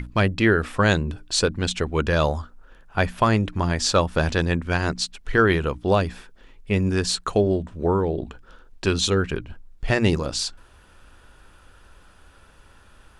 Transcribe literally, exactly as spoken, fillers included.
"My dear friend," said Mister Waddell, "I find myself at an advanced period of life in this cold world, deserted, penniless,